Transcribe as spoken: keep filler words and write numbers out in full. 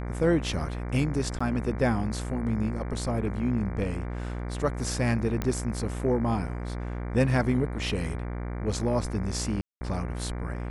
The third shot, aimed this time at the downs forming the upper side of Union Bay, struck the sand at a distance of four miles, then having ricocheted, was lost in the sea cloud of spray.